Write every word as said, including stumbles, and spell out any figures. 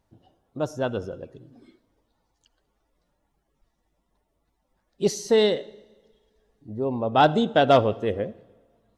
बस ज़्यादा से ज़्यादा करिए। इससे जो मबादी पैदा होते हैं